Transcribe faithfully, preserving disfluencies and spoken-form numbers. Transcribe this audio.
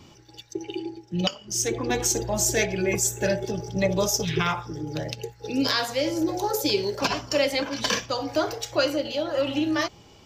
Não sei como é que você consegue ler esse tanto negócio rápido, velho. Às vezes não consigo. Por exemplo, de tom, tanto de coisa ali, eu, eu li mais